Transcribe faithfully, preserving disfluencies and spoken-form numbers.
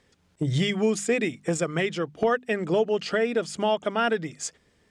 Yiwu City is a major port and global trade of small commodities.